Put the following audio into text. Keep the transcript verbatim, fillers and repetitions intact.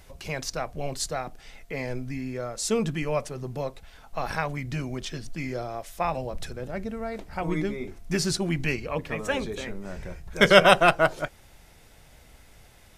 Can't Stop, Won't Stop, and the uh, soon-to-be author of the book, uh, How We Do, which is the uh, follow-up to that. Did I get it right? How Who We, we Do? Be. This is Who We Be. Okay, same thing. That's right.